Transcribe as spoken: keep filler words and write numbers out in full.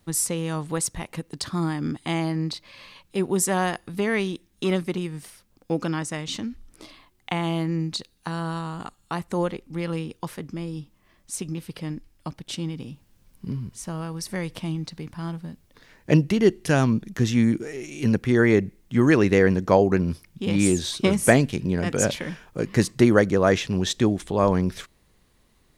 was C E O of Westpac at the time, and it was a very innovative organisation, and uh, I thought it really offered me significant opportunity. Mm. So I was very keen to be part of it. And did it, um, because you, in the period, you're really there in the golden yes. years yes. of banking, you know, that's but, true. Because deregulation was still flowing through.